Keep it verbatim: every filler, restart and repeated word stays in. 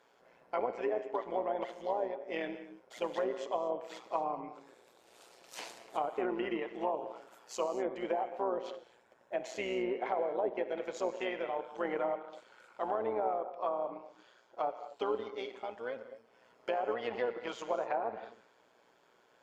I went to the expert mode, I'm going to fly it in the rates of um, uh, intermediate low. So I'm going to do that first and see how I like it. Then if it's okay, then I'll bring it up. I'm running a, um, a thirty-eight hundred battery in here because it's what I had.